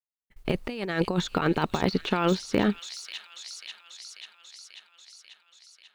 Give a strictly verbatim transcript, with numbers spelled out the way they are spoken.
ettei enää koskaan tapaisi Charlesia.